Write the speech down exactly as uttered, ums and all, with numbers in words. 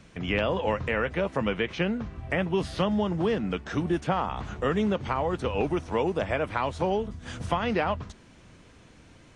Danielle or Erica from eviction? And will someone win the coup d'etat, earning the power to overthrow the head of household? Find out